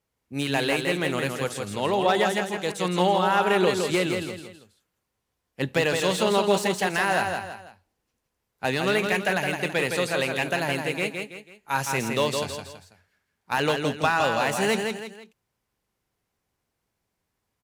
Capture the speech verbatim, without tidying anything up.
ni la ley del menor esfuerzo. No lo vayas a hacer porque esto no abre los cielos. El perezoso no cosecha nada. A Dios no le encanta la gente perezosa, le encanta la gente ¿qué? Hacendosa, al ocupado, a ese de...